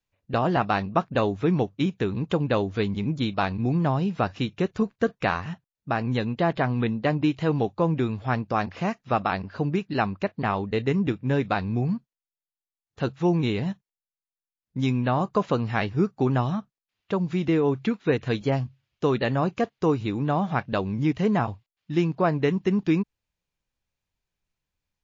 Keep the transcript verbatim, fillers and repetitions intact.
Đó là bạn bắt đầu với một ý tưởng trong đầu về những gì bạn muốn nói và khi kết thúc tất cả, bạn nhận ra rằng mình đang đi theo một con đường hoàn toàn khác và bạn không biết làm cách nào để đến được nơi bạn muốn. Thật vô nghĩa. Nhưng nó có phần hài hước của nó. Trong video trước về thời gian, tôi đã nói cách tôi hiểu nó hoạt động như thế nào, liên quan đến tính tuyến.